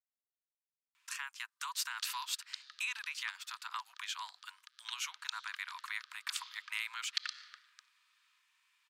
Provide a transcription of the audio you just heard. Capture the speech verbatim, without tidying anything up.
Gaat, ja, dat staat vast. Eerder dit jaar startte Aroebis al een onderzoek en daarbij werden ook werkplekken van werknemers